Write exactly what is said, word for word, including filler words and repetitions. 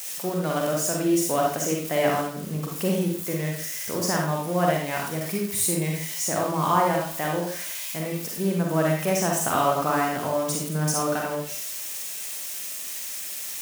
kunnolla tuossa viisi vuotta sitten ja on niin kuin kehittynyt useamman vuoden ja, ja kypsynyt se oma ajattelu. Ja nyt viime vuoden kesästä alkaen olen sit myös alkanut